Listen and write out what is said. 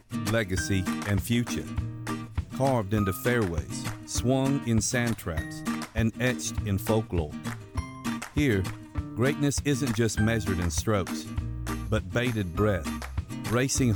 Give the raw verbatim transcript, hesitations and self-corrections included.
legacy, and future. Carved into fairways, swung in sand traps, and etched in folklore. Here, greatness isn't just measured in strokes, but bated breath, racing